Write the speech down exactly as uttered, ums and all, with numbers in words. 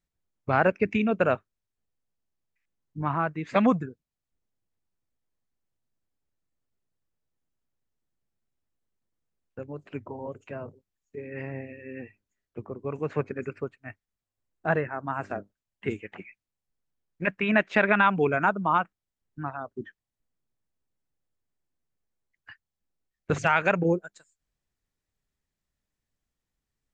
भारत के तीनों तरफ महाद्वीप, समुद्र। समुद्र को और क्या बोलते हैं? तो गुरगुर को सोचने तो सोचने। अरे हाँ, महासागर। ठीक है ठीक है। मैंने तीन अक्षर का नाम बोला ना, तो महा। हाँ पूछो। तो सागर बोल, अच्छा।